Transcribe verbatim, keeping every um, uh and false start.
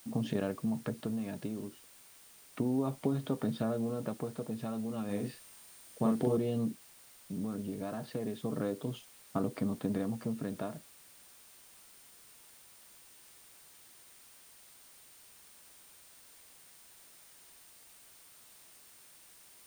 considerar como aspectos negativos. ¿Tú has puesto a pensar alguna, te has puesto a pensar alguna vez cuál podrían, bueno, llegar a ser esos retos a los que nos tendríamos que enfrentar?